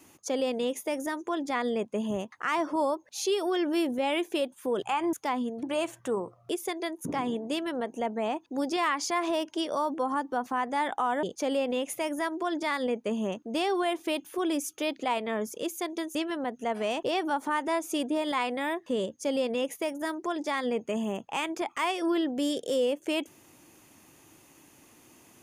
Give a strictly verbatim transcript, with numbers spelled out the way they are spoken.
चलिए next example जान लेते हैं। I hope she will be very faithful and का हिंदी ब्रेव टू। इस सेंटेंस का हिंदी में मतलब है मुझे आशा है कि वो बहुत वफादार और। चलिए नेक्स्ट एग्जाम्पल जान लेते हैं। दे वर फेथफुल स्ट्रेट लाइनर्स। इस सेंटेंस में मतलब है ये वफादार सीधे लाइनर थे। चलिए नेक्स्ट एग्जाम्पल जान लेते हैं। And I will be a faith